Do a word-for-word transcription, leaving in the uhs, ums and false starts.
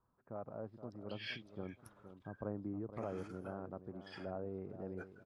que va a ver si consigo la suscripción a Prime Video para verme la, la película de, de Messi.